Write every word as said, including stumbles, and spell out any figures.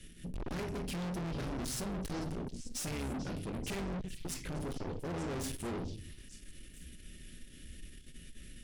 Politely counting down the sum total, saying that for the king, his coffers were always full.